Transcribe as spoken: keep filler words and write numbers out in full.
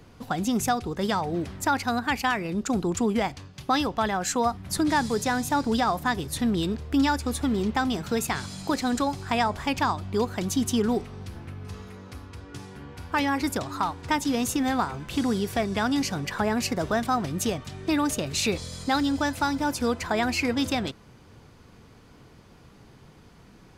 环境消毒的药物，造成二十二人中毒住院。网友爆料说，村干部将消毒药发给村民，并要求村民当面喝下，过程中还要拍照留痕迹记录。二月二十九号，大纪元新闻网披露一份辽宁省朝阳市的官方文件，内容显示，辽宁官方要求朝阳市卫健委